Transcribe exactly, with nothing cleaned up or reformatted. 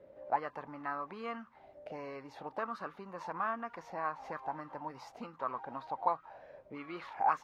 haya terminado bien, que disfrutemos el fin de semana, que sea ciertamente muy distinto a lo que nos tocó vivir hace